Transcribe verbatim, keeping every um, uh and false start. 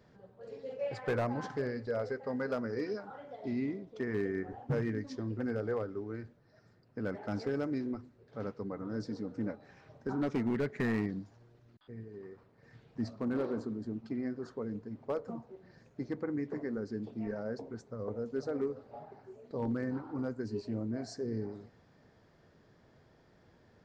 Esperamos que ya se tome la medida y que la Dirección General evalúe el alcance de la misma para tomar una decisión final. Es una figura que eh, dispone la resolución quinientos cuarenta y cuatro y que permite que las entidades prestadoras de salud tomen unas decisiones eh,